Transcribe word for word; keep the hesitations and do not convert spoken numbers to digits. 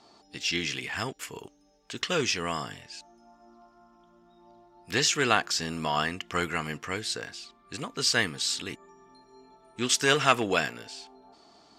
it's usually helpful to close your eyes. This relaxing mind programming process is not the same as sleep. You'll still have awareness,